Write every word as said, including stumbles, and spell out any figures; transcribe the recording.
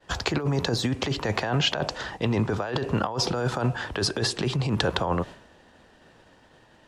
acht Kilometer südlich der Kernstadt in den bewaldeten Ausläufern des östlichen Hintertaunus.